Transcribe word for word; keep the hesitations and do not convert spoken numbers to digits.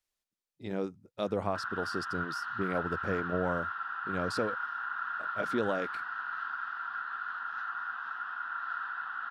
you know, other hospital systems being able to pay more, you know, so I feel like